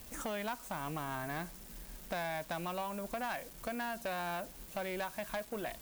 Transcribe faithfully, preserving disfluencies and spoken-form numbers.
เคยรักษามานะแต่แต่มาลองดูก็ได้ก็น่าจะสรีระคล้ายๆคุณแหละ